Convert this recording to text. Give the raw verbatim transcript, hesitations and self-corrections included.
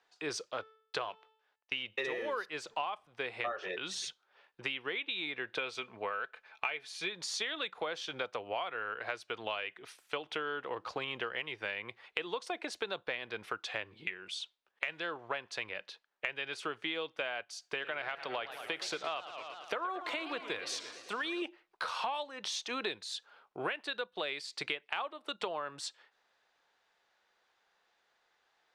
is a dump. The it door is. is off the hinges. Garbage. The radiator doesn't work. I sincerely question that the water has been, like, filtered or cleaned or anything. It looks like it's been abandoned for ten years. And they're renting it. And then it's revealed that they're going to have to, like, fix it up. They're okay with this. Three college students rented a place to get out of the dorms